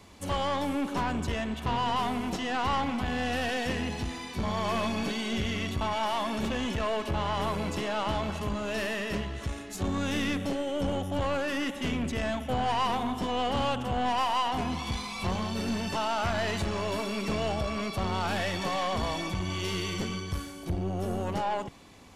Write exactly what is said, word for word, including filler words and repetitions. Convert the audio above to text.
曾看见长江美，梦里长身有长江水，虽不会听见黄河壮，澎湃汹涌在梦里，古老的